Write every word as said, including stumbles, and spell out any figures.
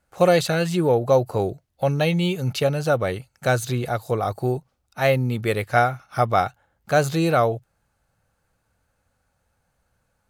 फरायसा जिउआव गावखौ अननायनि ओंथियानो जाबाय गाज्रि आखल-आखु, आयेननि बेरेखा हाबा, गाज्रि राव